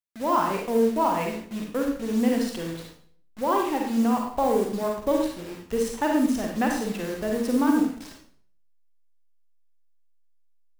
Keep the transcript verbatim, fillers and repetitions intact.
Why, oh why, ye earthly ministers, why have ye not followed more closely this heaven-sent messenger that is among us?